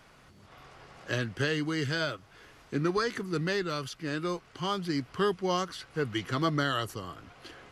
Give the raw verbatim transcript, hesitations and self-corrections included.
And pay we have. In the wake of the Madoff scandal, Ponzi perp walks have become a marathon.